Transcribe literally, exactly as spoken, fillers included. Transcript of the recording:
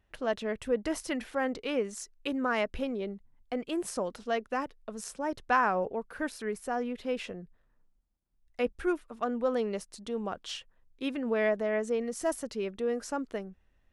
letter to a distant friend is, in my opinion, an insult like that of a slight bow or cursory salutation, a proof of unwillingness to do much, even where there is a necessity of doing something.